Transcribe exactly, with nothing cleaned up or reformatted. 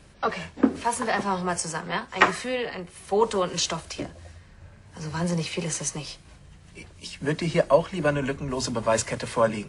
Okay, fassen wir einfach nochmal zusammen, ja? Ein Gefühl, ein Foto und ein Stofftier. Also wahnsinnig viel ist das nicht. Ich würde dir hier auch lieber eine lückenlose Beweiskette vorlegen.